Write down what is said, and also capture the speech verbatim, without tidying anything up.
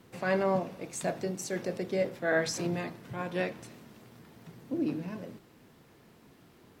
Final acceptance certificate for our C MAC project. Oh, you have it.